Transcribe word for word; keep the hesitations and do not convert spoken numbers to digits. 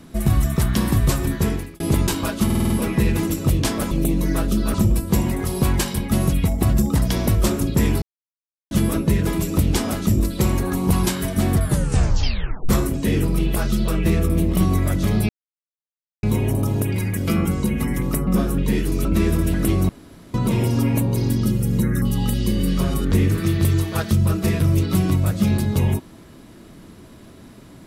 Bate pandeiro, menino, bate